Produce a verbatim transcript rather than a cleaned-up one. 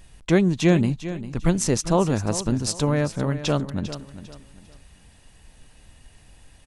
During the journey, the princess told her husband the story of her enchantment.